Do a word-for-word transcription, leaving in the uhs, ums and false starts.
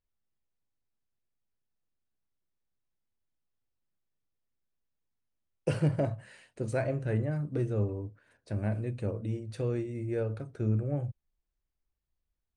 Thực ra em thấy nhá, bây giờ chẳng hạn như kiểu đi chơi ờ, các thứ đúng không?